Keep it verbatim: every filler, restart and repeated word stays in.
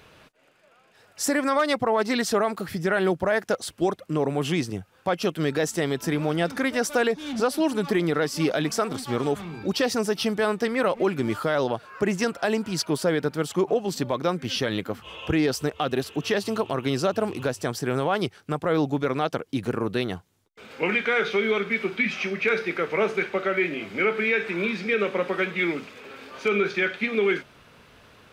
Соревнования проводились в рамках федерального проекта «Спорт. Норма жизни». Почетными гостями церемонии открытия стали заслуженный тренер России Александр Смирнов, участница чемпионата мира Ольга Михайлова, президент Олимпийского совета Тверской области Богдан Пещальников. Приветственный адрес участникам, организаторам и гостям соревнований направил губернатор Игорь Руденя. Вовлекая в свою орбиту тысячи участников разных поколений, мероприятие неизменно пропагандирует ценности активного